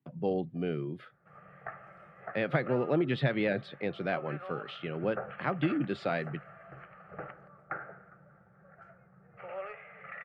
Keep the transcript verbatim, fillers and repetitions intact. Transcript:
bold move. In fact, well, let me just have you answer that one first. You know, what? How do you decide?